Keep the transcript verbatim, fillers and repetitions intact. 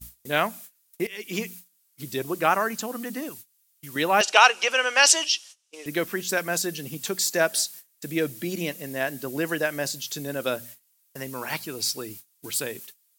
You know, he, he, he did what God already told him to do. He realized God had given him a message. He needed to go preach that message, and he took steps to be obedient in that and deliver that message to Nineveh, and they miraculously were saved.